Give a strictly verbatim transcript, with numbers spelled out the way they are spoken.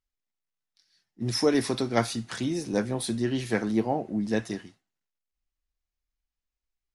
Une fois les photographies prises, l'avion se dirige vers l'Iran où il atterrit.